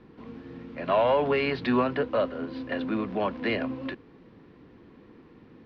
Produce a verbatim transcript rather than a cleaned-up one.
and always do unto others as we would want them to.